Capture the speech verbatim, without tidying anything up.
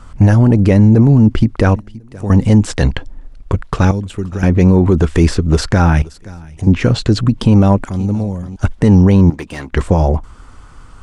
Now and again the moon peeped out for an instant, but clouds were driving over the face of the sky, and just as we came out on the moor, a thin rain began to fall.